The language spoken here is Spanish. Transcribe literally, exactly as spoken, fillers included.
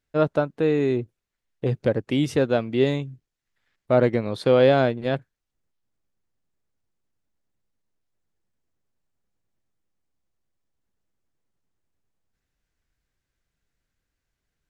bastante experticia también para que no se vaya a dañar.